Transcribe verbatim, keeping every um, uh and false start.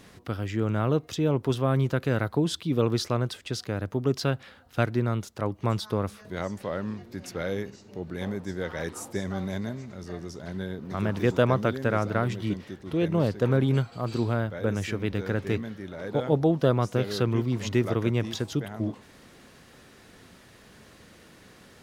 Pro regionál přijal pozvání také rakouský velvyslanec v České republice Ferdinand Trautmannsdorf. Máme dvě témata, která dráždí. To jedno je Temelín a druhé Benešovy dekrety. O obou tématech se mluví vždy v rovině předsudků.